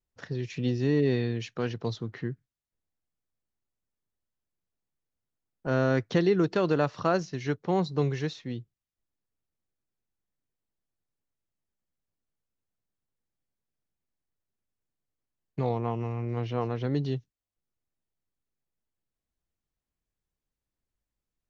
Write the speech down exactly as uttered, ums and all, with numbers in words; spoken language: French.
Très utilisé, et je sais pas, j'ai pensé au cul. Euh, quel est l'auteur de la phrase Je pense donc je suis? Non, non, non, non, on l'a jamais dit.